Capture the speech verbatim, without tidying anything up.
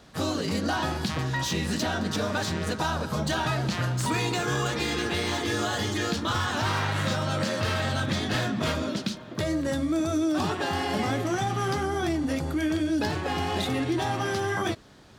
酷了一来，狮子场的酒吧是在八位风寨 ，Swing and roll and give me a new attitude, my heart feel the rhythm and I'm in the mood, in the mood. Oh, babe. Am I forever in the groove? Baby, she'll be never.